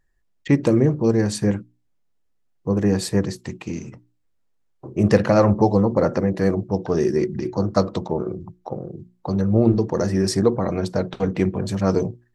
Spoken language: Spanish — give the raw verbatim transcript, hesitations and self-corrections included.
Sí, también podría ser, podría ser este que intercalar un poco, ¿no? Para también tener un poco de, de, de contacto con, con, con el mundo, por así decirlo, para no estar todo el tiempo encerrado